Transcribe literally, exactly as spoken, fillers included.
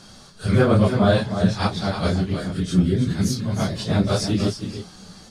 Können wir aber noch mal eine Art und Weise rekapitulieren? Kannst du noch mal erklären, was wirklich